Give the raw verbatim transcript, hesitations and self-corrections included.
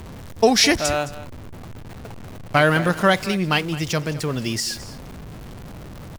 Oh shit! Uh, if I remember correctly, we might need to jump into one of these.